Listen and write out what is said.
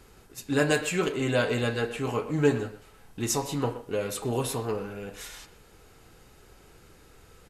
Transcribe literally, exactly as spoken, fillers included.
la nature et la, et la nature humaine, les sentiments, la, ce qu'on ressent. Euh,